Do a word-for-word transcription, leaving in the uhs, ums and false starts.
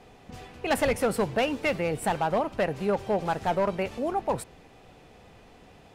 Y la selección sub veinte de El Salvador perdió con marcador de uno por cero.